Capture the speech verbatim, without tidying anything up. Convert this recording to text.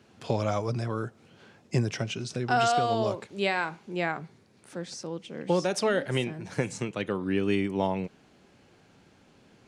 pull it out when they were in the trenches. They would oh, just be able to look. Yeah, yeah, for soldiers. Well, that's where, I mean, it's like a really long